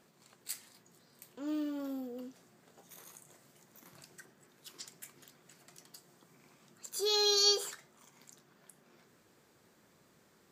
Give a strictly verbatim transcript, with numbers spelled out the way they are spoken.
嗯，七。